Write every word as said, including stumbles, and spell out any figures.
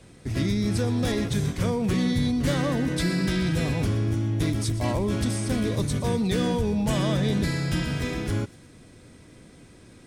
He's a major coming out to me now. It's hard to say what's on your mind.